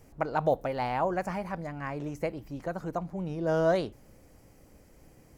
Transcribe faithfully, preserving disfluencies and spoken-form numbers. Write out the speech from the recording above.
ระบบไปแล้วแล้วจะให้ทำยังไงรีเซ็ตอีกทีก็คือต้องพรุ่งนี้เลย